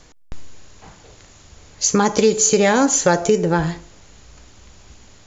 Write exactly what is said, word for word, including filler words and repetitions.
смотреть сериал сваты два